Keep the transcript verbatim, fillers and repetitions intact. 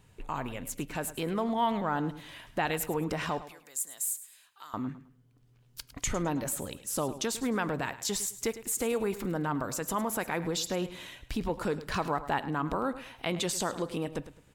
audience, because in the long run, that is going to help your business um, tremendously. So just remember that. Just stick, stay away from the numbers. It's almost like I wish they people could cover up that number and just start looking at the